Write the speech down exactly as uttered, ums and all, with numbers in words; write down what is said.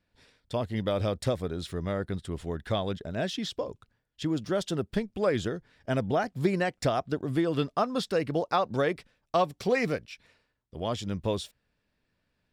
talking about how tough it is for Americans to afford college. And as she spoke, she was dressed in a pink blazer and a black V-neck top that revealed an unmistakable outbreak of cleavage. The Washington Post